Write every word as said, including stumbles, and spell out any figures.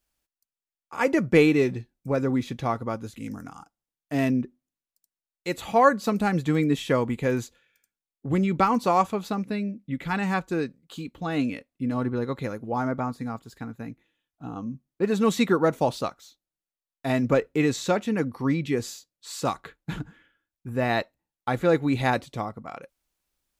I debated whether we should talk about this game or not. And it's hard sometimes doing this show because when you bounce off of something, you kind of have to keep playing it, you know, to be like, okay, like, why am I bouncing off this kind of thing? Um, it is no secret Redfall sucks. And, but it is such an egregious suck that I feel like we had to talk about it.